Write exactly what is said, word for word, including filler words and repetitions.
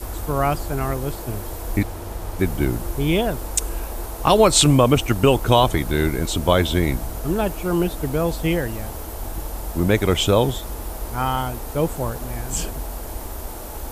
It's for us and our listeners. He's a dude. He is. I want some uh, Mister Bill coffee, dude, and some Visine. I'm not sure Mister Bill's here yet. We make it ourselves? Uh, go for it, man.